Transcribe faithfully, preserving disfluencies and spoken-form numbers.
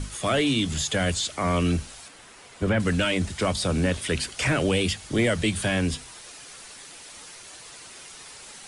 five starts on November ninth. It drops on Netflix. Can't wait. We are big fans.